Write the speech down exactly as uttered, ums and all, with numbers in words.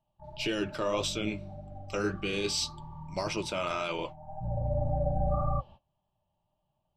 Jared Carlson, third base, Marshalltown, Iowa.